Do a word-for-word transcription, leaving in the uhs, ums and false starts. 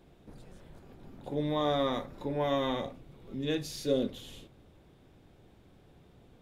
com a, com a Nina de Santos.